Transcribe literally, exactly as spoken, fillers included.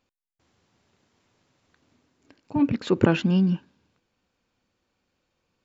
комплекс упражнений